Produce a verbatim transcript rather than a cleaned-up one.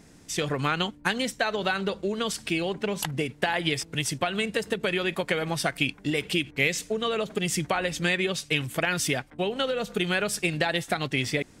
romano han estado dando unos que otros detalles, principalmente este periódico que vemos aquí, L'Équipe, que es uno de los principales medios en Francia, fue uno de los primeros en dar esta noticia.